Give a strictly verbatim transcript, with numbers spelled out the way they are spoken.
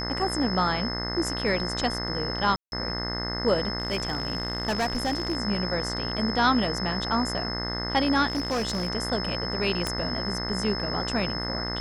A cousin of mine, who secured his chess blue at Oxford, would, they tell me, have represented his university in the dominoes match also, had he not unfortunately dislocated the radius bone of his bazooka while training for it.